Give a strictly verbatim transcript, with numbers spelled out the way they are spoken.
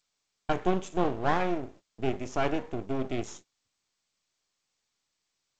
I don't know why they decided to do this.